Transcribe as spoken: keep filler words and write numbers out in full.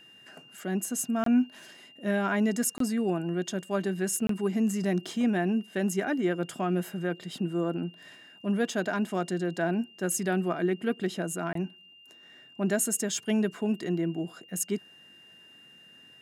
Francis Mann, äh, eine Diskussion. Richard wollte wissen, wohin sie denn kämen, wenn sie alle ihre Träume verwirklichen würden. Und Richard antwortete dann, dass sie dann wohl alle glücklicher seien. Und das ist der springende Punkt in dem Buch. Es geht